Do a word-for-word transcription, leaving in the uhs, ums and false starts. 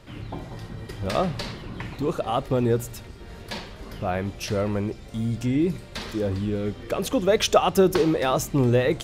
Ja, durchatmen jetzt beim German Eagle, der hier ganz gut wegstartet im ersten Leg.